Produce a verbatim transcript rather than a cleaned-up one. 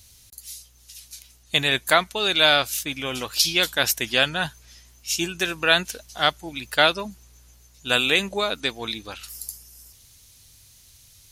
En el campo de la filología castellana, Hildebrandt ha publicado "La lengua de Bolívar.